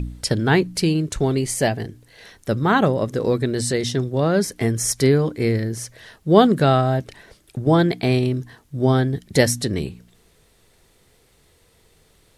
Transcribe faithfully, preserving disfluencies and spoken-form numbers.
to nineteen twenty-seven. The motto of the organization was and still is one God, one aim, one destiny.